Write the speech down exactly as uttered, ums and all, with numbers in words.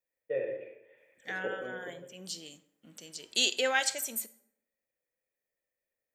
Ah, entendi, entendi. E eu acho que assim,